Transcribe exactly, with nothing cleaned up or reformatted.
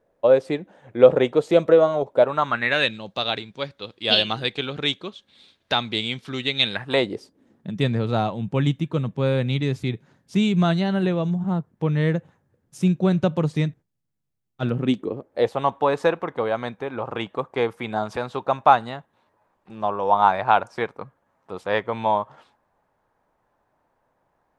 O decir, los ricos siempre van a buscar una manera de no pagar impuestos. Y Sí. además de que los ricos también influyen en las leyes. ¿Entiendes? O sea, un político no puede venir y decir, sí, mañana le vamos a poner cincuenta por ciento a los ricos. Eso no puede ser porque obviamente los ricos que financian su campaña no lo van a dejar, ¿cierto? Entonces es como,